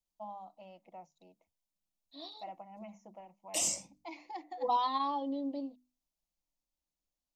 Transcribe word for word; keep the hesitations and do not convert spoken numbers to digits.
O eh, CrossFit, para ponerme súper fuerte. ¡Wow! No inventes.